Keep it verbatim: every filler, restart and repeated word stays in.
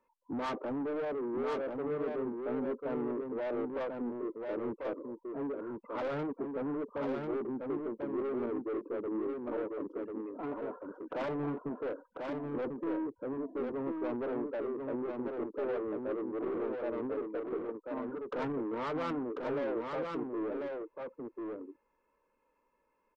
మా తండ్రి గారు ఏ రకమైన సంగీతాన్ని వారి అలాంటి సంగీతాన్ని ప్రతి సంగీత అందరూ ఉంటారు, అందరూ వాళ్ళు ఉంటారు, గురువులు ఉంటారు, అందరూ ఉంటారు. కానీ నాదాన్ని అలా నాదాన్ని ఎలా ఉపాసన చేయాలి?